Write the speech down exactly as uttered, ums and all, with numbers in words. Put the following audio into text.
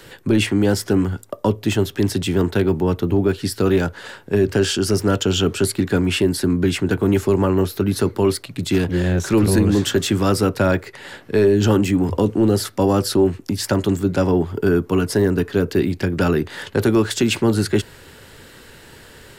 Byliśmy miastem od tysiąc pięćset dziewiątego, była to długa historia. Też zaznaczę, że przez kilka miesięcy byliśmy taką nieformalną stolicą Polski, gdzie Jest, król Zygmunt trzeci Waza tak rządził od, u nas w pałacu i stamtąd wydawał polecenia, dekrety i tak dalej. Dlatego chcieliśmy odzyskać